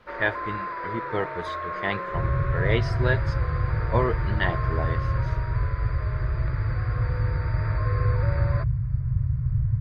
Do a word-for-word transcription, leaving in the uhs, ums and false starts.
have been repurposed to hang from bracelets or necklaces.